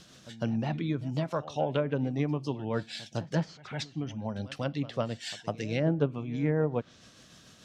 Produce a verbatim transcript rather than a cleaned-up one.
And maybe you've never called out in the name of the Lord, that this Christmas morning, twenty twenty, at the end of a year, which